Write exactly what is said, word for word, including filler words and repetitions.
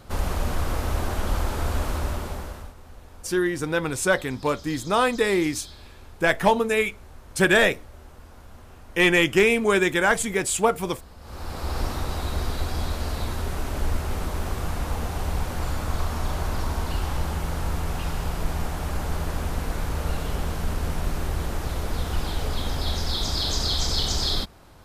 Series and them in a second, but these nine days that culminate today in a game where they could actually get swept for the